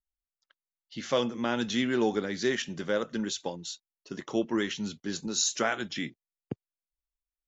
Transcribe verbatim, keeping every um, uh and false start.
He found that managerial organization developed in response to the corporation's business strategy.